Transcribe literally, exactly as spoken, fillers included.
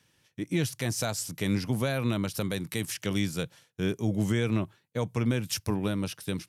Este cansaço de quem nos governa, mas também de quem fiscaliza uh, o governo, é o primeiro dos problemas que temos